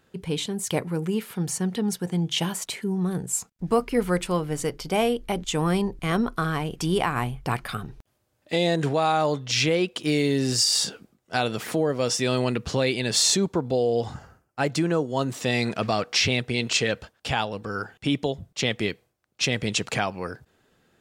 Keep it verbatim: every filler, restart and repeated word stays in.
Patients get relief from symptoms within just two months. Book your virtual visit today at join midi dot com. And while Jake is, out of the four of us, the only one to play in a Super Bowl, I do know one thing about championship caliber people, champion, championship caliber